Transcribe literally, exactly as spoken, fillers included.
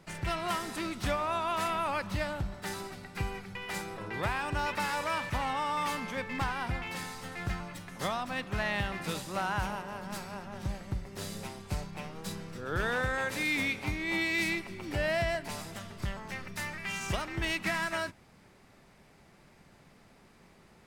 Belong to Georgia, around about a hundred miles from Atlanta's light. Early evening, sun began a